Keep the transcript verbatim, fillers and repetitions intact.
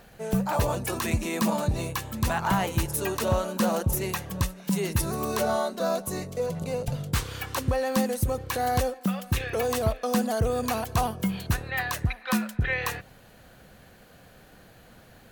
I want to big money, my eye too done dirty. Yeah, too done dirty. Yeah, yeah. I'm belly when you smoke caro. Roll your own aroma. Uh.